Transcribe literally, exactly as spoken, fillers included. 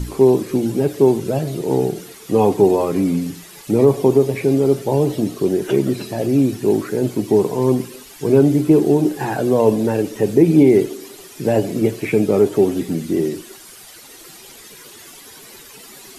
خشونت و وضع و ناگواری، اینا رو خدا قشنگ داره باز میکنه خیلی صریح روشن تو قرآن. اونم دیگه اون اعلی مرتبه وضعیتشون داره توضیح میده.